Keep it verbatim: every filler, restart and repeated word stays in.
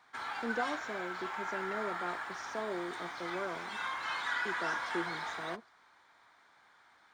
And also because I know about the soul of the world, he thought to himself.